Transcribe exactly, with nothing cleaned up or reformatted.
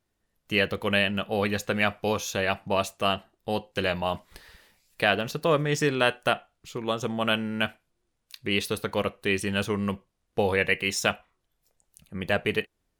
tietokoneen ohjastamia bosseja vastaan ottelemaan. Käytännössä toimii sillä, että sulla on semmoinen viisitoista korttia siinä sun pohjadekissä. Ja mitä